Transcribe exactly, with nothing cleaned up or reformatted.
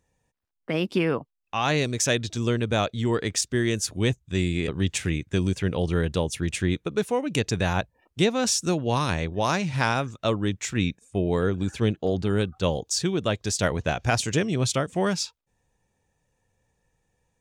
Thank you. I am excited to learn about your experience with the retreat, the Lutheran Older Adults Retreat. But before we get to that, give us the why. Why have a retreat for Lutheran older adults? Who would like to start with that? Pastor Jim, you want to start for us?